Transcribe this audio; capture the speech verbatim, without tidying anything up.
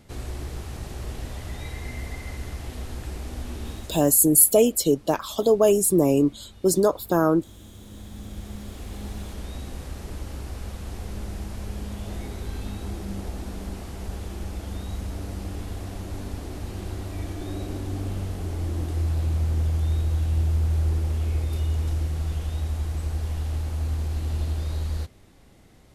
Person stated that Holloway's name was not found